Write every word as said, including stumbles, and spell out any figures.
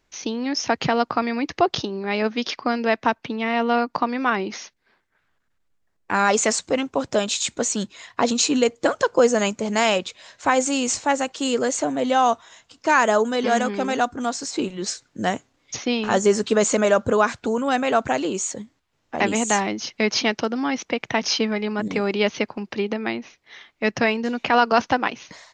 Sim, só que ela come muito pouquinho. Aí eu vi que quando é papinha, ela come mais. Ah, isso é super importante. Tipo assim, a gente lê tanta coisa na internet, faz isso, faz aquilo, esse é o melhor. Que, cara, o melhor é o que é Uhum. melhor para nossos filhos, né? Sim, Às vezes o que vai ser melhor para o Arthur não é melhor para Alissa. é Alice. verdade. Eu tinha toda uma expectativa ali, uma teoria a ser cumprida, mas eu tô indo no que ela gosta mais.